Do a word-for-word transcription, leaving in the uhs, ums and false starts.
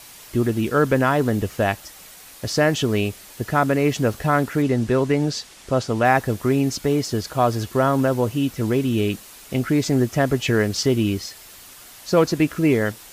due to the urban island effect. Essentially, the combination of concrete and buildings, plus the lack of green spaces causes ground-level heat to radiate, increasing the temperature in cities. So to be clear,